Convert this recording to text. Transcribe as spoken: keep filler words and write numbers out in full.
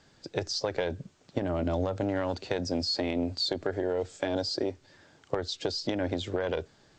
it's like a, you know, an eleven-year-old kid's insane superhero fantasy, or it's just, you know, he's read a